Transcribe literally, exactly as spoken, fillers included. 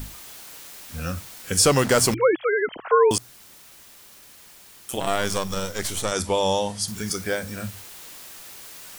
You know, and someone got some flies on the exercise ball, some things like that. You know,